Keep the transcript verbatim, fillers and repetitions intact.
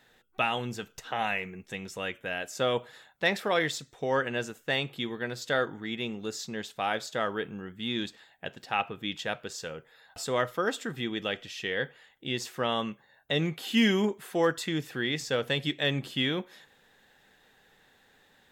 bounds of time and things like that. So thanks for all your support. And as a thank you, we're going to start reading listeners' five-star written reviews at the top of each episode. So our first review we'd like to share is from N Q four two three. So thank you, N Q.